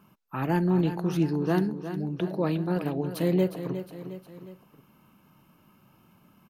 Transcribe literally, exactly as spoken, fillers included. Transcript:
Hara non ikusi dudan munduko hainbat laguntzailek